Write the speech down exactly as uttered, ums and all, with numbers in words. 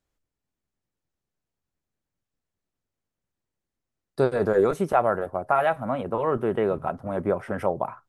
对对对，尤其加班这块儿，大家可能也都是对这个感同也比较深受吧。